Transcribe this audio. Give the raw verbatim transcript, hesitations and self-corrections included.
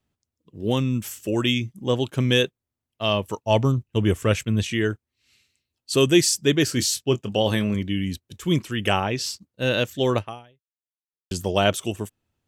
one forty level commit uh, for Auburn. He'll be a freshman this year. So they they basically split the ball handling duties between three guys uh, at Florida High. Is the lab school for